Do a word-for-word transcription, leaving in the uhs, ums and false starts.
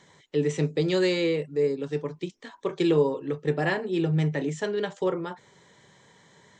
el desempeño de, de los deportistas porque lo- los preparan y los mentalizan de una forma